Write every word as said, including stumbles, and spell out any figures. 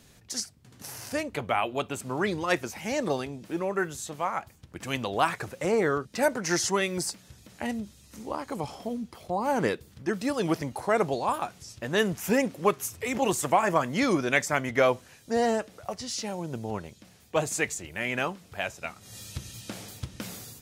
Just think about what this marine life is handling in order to survive. Between the lack of air, temperature swings, and the lack of a home planet, they're dealing with incredible odds. And then think what's able to survive on you the next time you go, nah, I'll just shower in the morning. Buzz sixty, now you know, pass it on.